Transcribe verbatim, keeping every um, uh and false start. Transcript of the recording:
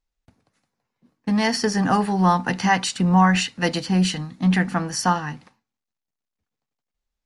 The nest is an oval lump attached to marsh vegetation, entered from the side.